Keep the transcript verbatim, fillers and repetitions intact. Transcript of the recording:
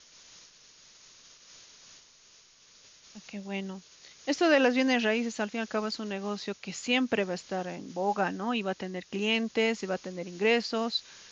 Ah, qué bueno. Esto de las bienes raíces, al fin y al cabo, es un negocio que siempre va a estar en boga, ¿no? Y va a tener clientes, y va a tener ingresos.